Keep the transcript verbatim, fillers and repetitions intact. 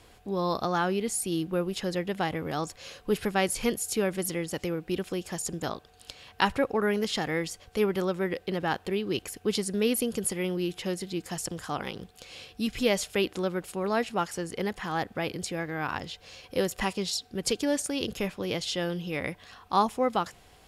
will allow you to see where we chose our divider rails, which provides hints to our visitors that they were beautifully custom built. After ordering the shutters, they were delivered in about three weeks, which is amazing considering we chose to do custom coloring. U P S Freight delivered four large boxes in a pallet right into our garage. It was packaged meticulously and carefully as shown here. All four boxes